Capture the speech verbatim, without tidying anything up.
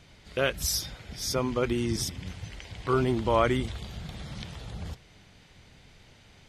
That's somebody's burning body.